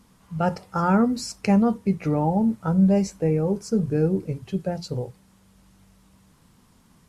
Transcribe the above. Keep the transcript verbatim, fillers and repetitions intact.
But arms cannot be drawn unless they also go into battle.